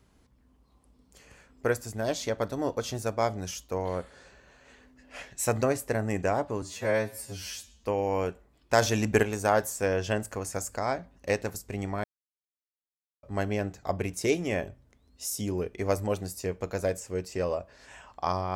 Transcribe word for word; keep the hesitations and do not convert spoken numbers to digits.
Просто, знаешь, я подумал, очень забавно, что с одной стороны, да, получается, что та же либерализация женского соска, это воспринимает момент обретения силы и возможности показать свое тело, а